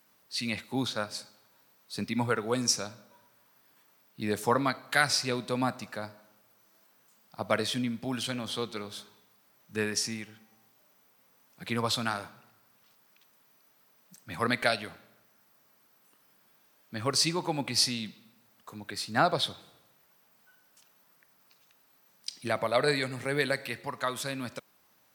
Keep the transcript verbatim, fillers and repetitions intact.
sin excusas, sentimos vergüenza y de forma casi automática aparece un impulso en nosotros de decir, aquí no pasó nada, mejor me callo, mejor sigo como que si, como que si nada pasó. Y la palabra de Dios nos revela que es por causa de nuestra